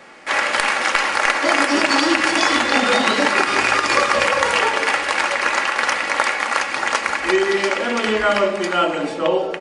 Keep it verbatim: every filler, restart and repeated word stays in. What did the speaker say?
Y hemos llegado al final del show.